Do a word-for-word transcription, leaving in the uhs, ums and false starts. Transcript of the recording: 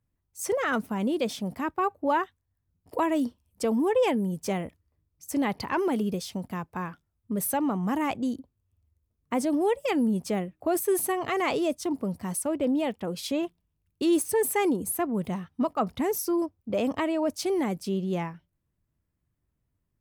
Suna amfani da shinkafa kuwa? Ƙwarai, jamhuriyar Nijar suna ta'ammali da shinkafa, musamman maraɗi. A jamhuriyar Nijar ko sun san ana iya cin funkasau da miyar taushe? I sun sani saboda maƙwabtansu da 'yan arewacin Najeriya.